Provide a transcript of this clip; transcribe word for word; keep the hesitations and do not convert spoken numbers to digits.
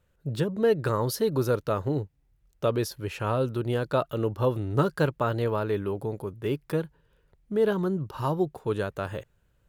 जब मैं गाँव से गुज़रता हूँ तब इस विशाल दुनिया का अनुभव न कर पाने वाले लोगों को देख कर मेरा मन भावुक हो जाता है।